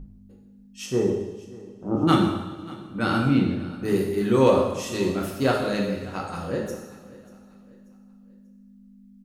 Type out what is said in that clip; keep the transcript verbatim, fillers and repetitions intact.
שמאמין באלוה שמבטיח להם את הארץ,